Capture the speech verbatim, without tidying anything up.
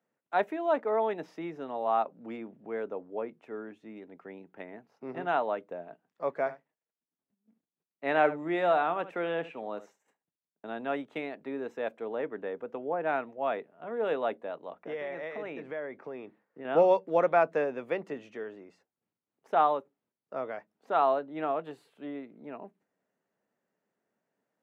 I feel like early in the season a lot we wear the white jersey and the green pants, mm-hmm. and I like that. Okay. And I really, I'm a traditionalist, and I know you can't do this after Labor Day, but the white on white, I really like that look. I yeah, think it's clean. It's very clean. You know. Well, what about the the vintage jerseys? Solid. Okay. Solid. You know, just you, you know.